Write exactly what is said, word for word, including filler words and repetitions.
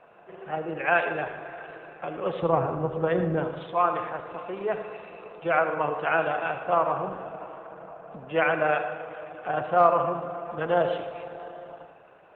هذه العائلة الأسرة المطمئنة الصالحة التقية جعل الله تعالى آثارهم جعل آثارهم مناسك